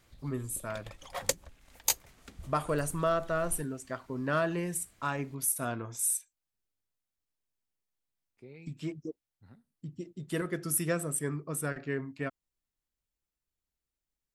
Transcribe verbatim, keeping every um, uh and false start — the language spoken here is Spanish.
comenzar. Bajo las matas, en los cajonales, hay gusanos. Ok. Y, que- Ajá. y, que- y quiero que tú sigas haciendo, o sea, que, que